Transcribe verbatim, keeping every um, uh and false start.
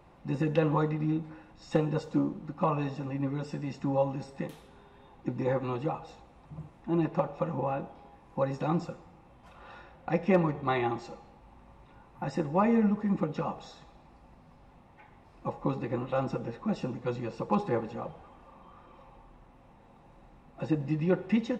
They said, then why did you send us to the college and the universities to all this thing if they have no jobs? And I thought for a while, what is the answer? I came with my answer. I said, why are you looking for jobs? Of course, they cannot answer this question because you are supposed to have a job. I said, did your teacher